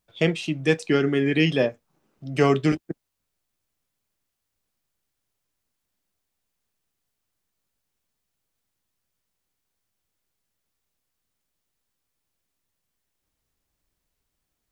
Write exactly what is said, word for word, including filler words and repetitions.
hem şiddet görmeleriyle gördür